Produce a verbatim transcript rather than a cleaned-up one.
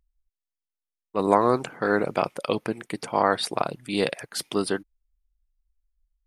Lalonde heard about the Open Guitar slide via ex-Blizzard.